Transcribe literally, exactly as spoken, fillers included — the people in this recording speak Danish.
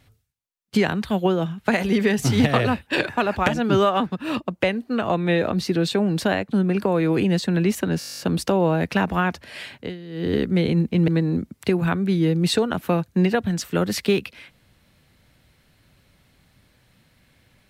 de andre rødder, var jeg lige ved at sige, holder, holder pressemøder om, og banden om, øh, om situationen, så er Knud Melgaard jo en af journalisterne, som står og er klar parat øh, med en, en, men det er jo ham, vi misunder for netop hans flotte skæg.